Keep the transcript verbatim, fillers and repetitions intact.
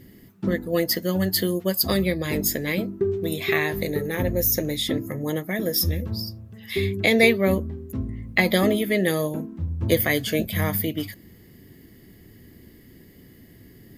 We're going to go into what's on your mind tonight. We have an anonymous submission from one of our listeners, and they wrote, I don't even know if I drink coffee because